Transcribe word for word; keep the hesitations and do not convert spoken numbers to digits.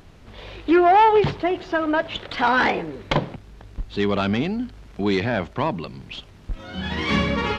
You always take so much time. See what I mean? We have problems.